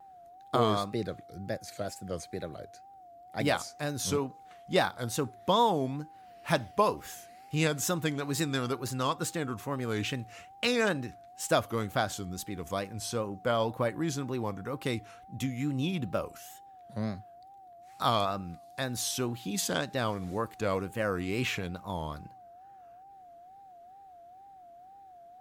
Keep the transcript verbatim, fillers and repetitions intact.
Or um, speed of faster than speed of light. I yeah, guess. and so mm. yeah, and so Bohm had both. He had something that was in there that was not the standard formulation, and stuff going faster than the speed of light. And so Bell quite reasonably wondered, okay, do you need both? Mm. Um, and so he sat down and worked out a variation on